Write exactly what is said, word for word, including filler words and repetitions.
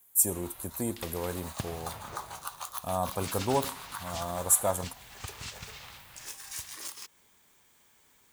тестируют киты, поговорим по Polkadot, расскажем,